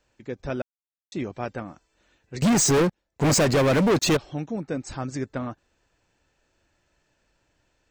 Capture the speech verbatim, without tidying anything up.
一个特了是有把当，历史公司家娃人不去香港等参这个当。